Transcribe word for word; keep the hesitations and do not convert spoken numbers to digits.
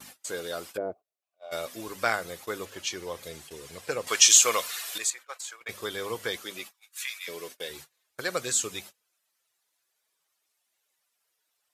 realtà uh, urbane, quello che ci ruota intorno. Però poi ci sono le situazioni, quelle europee, quindi i confini europei. Parliamo adesso di